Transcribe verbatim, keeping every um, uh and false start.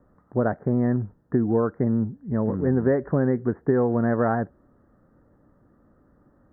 what I can through working, you know, mm-hmm. in the vet clinic, but still whenever I